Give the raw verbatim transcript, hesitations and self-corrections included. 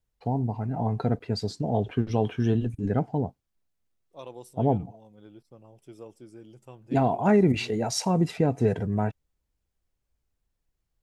Şu anda hani Ankara piyasasında altı yüz altı yüz elli lira falan. Arabasına göre Ama muamele lütfen, altı yüz altı yüz elli tam ya değil de. ayrı bir şey ya, sabit fiyat veririm ben.